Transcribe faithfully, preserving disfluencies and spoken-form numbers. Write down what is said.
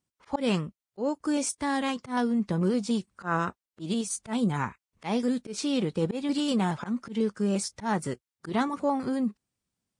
フォレン、オークエスターライターウントムージーカー、ビリー・スタイナー、ダイグルテシール・デベルリーナー・ファンクルークエスターズ、グラモフォンウン。